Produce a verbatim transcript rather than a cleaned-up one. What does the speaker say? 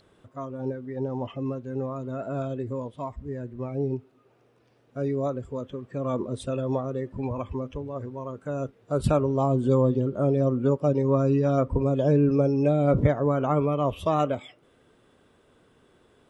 على نبينا محمد وعلى آله وصحبه أجمعين. أيها الإخوة الكرام، السلام عليكم ورحمة الله وبركاته. أسأل الله عز وجل أن يرزقني وإياكم العلم النافع والعمل الصالح.